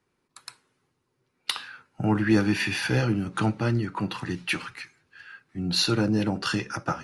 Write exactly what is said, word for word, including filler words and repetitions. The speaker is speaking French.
On lui avait fait faire une campagne contre les Turcs, une solennelle entrée à Paris.